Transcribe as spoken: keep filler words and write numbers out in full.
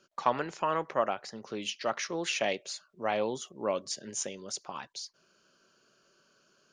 Common final products include structural shapes, rails, rods, and seamless pipes.